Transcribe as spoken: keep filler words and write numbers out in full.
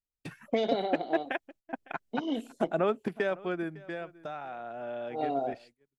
انا قلت فيها بودن، فيها بتاع آه، جردش.